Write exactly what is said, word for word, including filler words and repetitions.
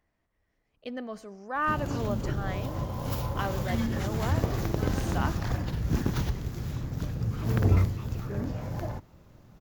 In the most radical of time, I was like, you know what? You suck.